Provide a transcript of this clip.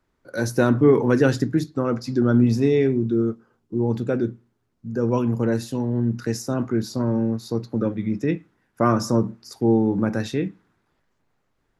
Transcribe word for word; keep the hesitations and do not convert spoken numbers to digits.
Euh, C'était un peu, on va dire, j'étais plus dans l'optique de m'amuser ou de, ou en tout cas de, d'avoir une relation très simple sans, sans trop d'ambiguïté, enfin, sans trop m'attacher.